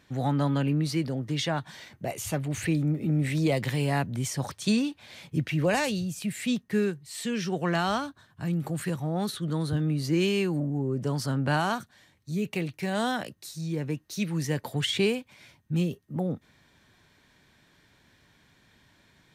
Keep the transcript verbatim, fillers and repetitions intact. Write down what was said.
Vous rentrez dans les musées, donc déjà, bah, ça vous fait une, une vie agréable des sorties. Et puis voilà, il suffit que ce jour-là, à une conférence ou dans un musée ou dans un bar, il y ait quelqu'un qui, avec qui vous accrochez. Mais bon...